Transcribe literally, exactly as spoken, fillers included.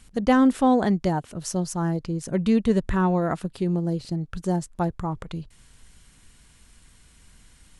The downfall and death of societies are due to the power of accumulation possessed by property.